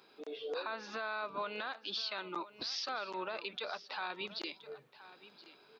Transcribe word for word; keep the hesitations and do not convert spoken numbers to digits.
Ntazabona ishyano usarura ibyo atabibye.